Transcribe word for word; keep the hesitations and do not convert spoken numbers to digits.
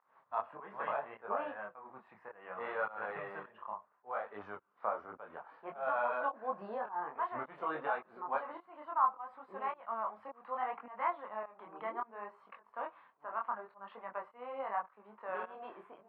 Un fou, oui, c'est vrai, c'est vrai. Oui. Pas beaucoup de succès d'ailleurs. Et, euh, et, je crois. Ouais, et je, enfin, je veux pas le dire. Il y a des gens qui vont rebondir. Hein. Moi, je me suis sur les directs. Ouais. J'avais juste une question par rapport à Sous le Soleil. Oui. Euh, on sait que vous tournez avec Nadège, euh, gagnante de Secret Story. Ça va, enfin, le tournage est bien passé, elle a pris vite. Euh... Mais, mais, mais